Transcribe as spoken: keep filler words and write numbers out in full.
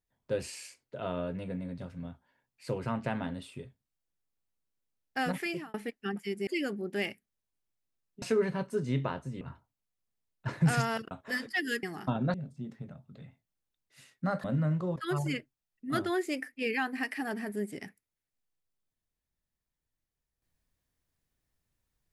的是呃那个那个叫什么，手上沾满了血。呃，那非常非常接近，这个不对。是不是他自己把自己吧？呃，那这个定了。啊，那自己推倒不对，那怎么能够他东西，什么啊？东西可以让他看到他自己？